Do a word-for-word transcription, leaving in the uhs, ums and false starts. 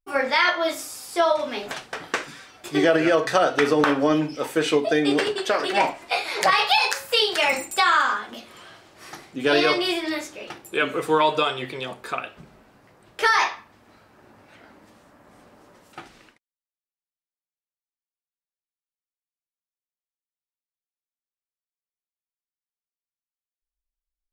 That was so amazing. You gotta yell cut. There's only one official thing. Charlie, come on. I can see your dog. You gotta and yell. He's in the screen. Yep, if we're all done, you can yell cut. Cut!